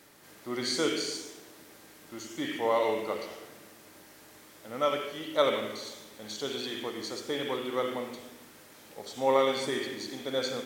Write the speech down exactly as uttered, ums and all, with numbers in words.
to research, to speak for our own culture. And another key element and strategy for the sustainable development of small island states is international